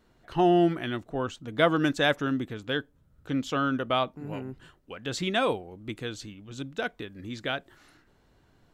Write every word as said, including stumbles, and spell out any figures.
home, and of course the government's after him because they're concerned about, mm-hmm. well, what does he know? Because he was abducted, and he's got